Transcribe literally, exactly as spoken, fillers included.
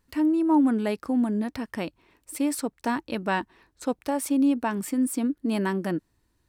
बिथांनि मावमोनलाइखौ मोननो थाखाय से सप्ता एबा सप्तासेनि बांसिनसिम नेनांगोन।